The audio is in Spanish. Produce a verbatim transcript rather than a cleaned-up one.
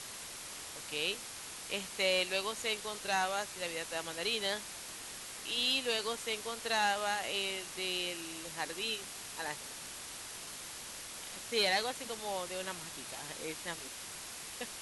¿ok? Este, luego se encontraba la vida mandarina y luego se encontraba el del jardín a la... Sí, era algo así como de una mágica, esa misma.